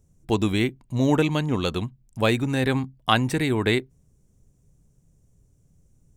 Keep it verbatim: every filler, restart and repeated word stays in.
പൊതുവെ മൂടൽമഞ്ഞുള്ളതും വൈകുന്നേരം അഞ്ചരയോടെ